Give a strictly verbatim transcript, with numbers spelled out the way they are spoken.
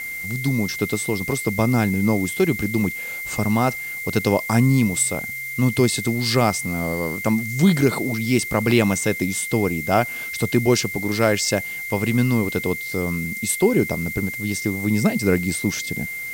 выдумывать что-то сложное, просто банальную новую историю придумать, формат вот этого анимуса. Ну, то есть это ужасно. Там в играх уже есть проблемы с этой историей, да, что ты больше погружаешься во временную вот эту вот э, историю, там, например, если вы не знаете, дорогие слушатели,